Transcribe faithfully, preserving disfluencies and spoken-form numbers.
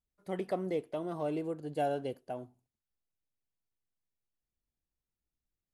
थोड़ी कम देखता हूँ, मैं हॉलीवुड ज्यादा देखता हूँ।